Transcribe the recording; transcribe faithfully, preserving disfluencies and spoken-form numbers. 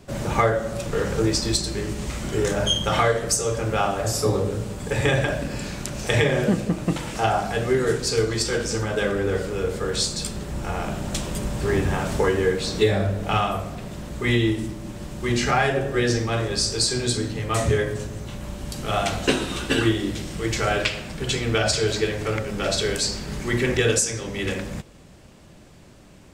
the heart, or at least used to be, the, uh, the heart of Silicon Valley. Still and uh, and we were, so we started Zimrad there, we were there for the first uh, three and a half, four years. Yeah. Um, we, we tried raising money as, as soon as we came up here. Uh, we, we tried pitching investors, getting in front of investors. We couldn't get a single meeting.